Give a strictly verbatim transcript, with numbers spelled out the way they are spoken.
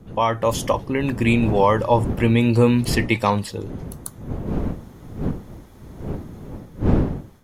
Part of Stockland Green ward of Birmingham City Council.